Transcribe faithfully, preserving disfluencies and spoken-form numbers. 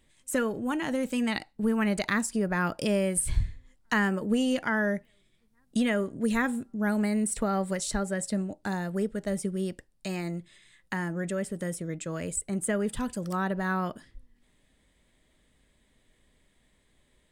So one other thing that we wanted to ask you about is um, we are, you know, we have Romans twelve, which tells us to uh, weep with those who weep and uh, rejoice with those who rejoice. And so we've talked a lot about